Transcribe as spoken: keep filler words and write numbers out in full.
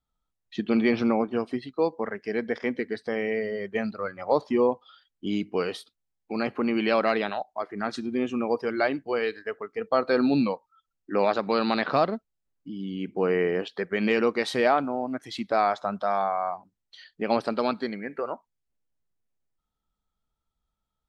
Si tú no tienes un negocio físico, pues requieres de gente que esté dentro del negocio y pues una disponibilidad horaria no. Al final, si tú tienes un negocio online, pues desde cualquier parte del mundo lo vas a poder manejar y pues depende de lo que sea, no necesitas tanta, digamos, tanto mantenimiento, ¿no?